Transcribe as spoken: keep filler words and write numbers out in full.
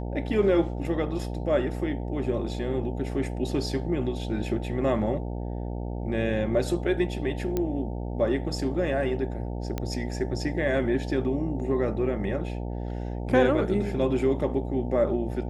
É aquilo, né? O jogador do Bahia foi... Pô, Jean Lucas foi expulso aos cinco minutos, deixou o time na mão, né? Mas surpreendentemente o Bahia conseguiu ganhar ainda, cara. Você consegue, você consegue ganhar mesmo tendo um jogador a menos. Caramba, né? No e... final do jogo acabou que o, ba... o